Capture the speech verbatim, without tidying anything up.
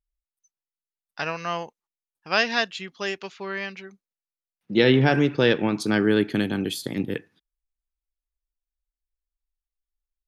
I don't know. Have I had you play it before, Andrew? Yeah, you had me play it once and I really couldn't understand it.